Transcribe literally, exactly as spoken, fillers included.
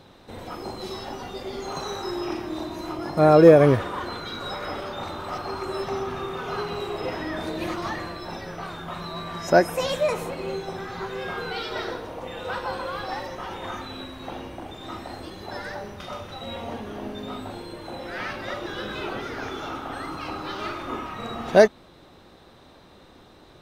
ஆ அப்படியே இறங்க. Chalk chalk